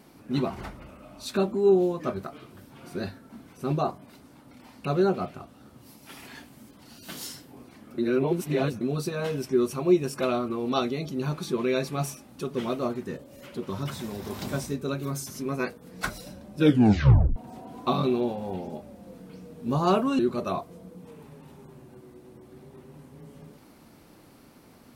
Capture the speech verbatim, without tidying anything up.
にばん四角を食べたですね。さんばん食べなかった。いろいろ申し訳ないですけど、寒いですから、あのまあ元気に拍手お願いします。ちょっと窓開けてちょっと拍手の音を聞かせていただきます。すいません。じゃあ行きましょう。あのー、丸い浴衣